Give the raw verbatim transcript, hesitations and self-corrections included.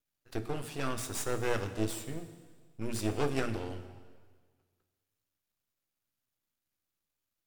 cette confiance s'avère déçue, nous y reviendrons.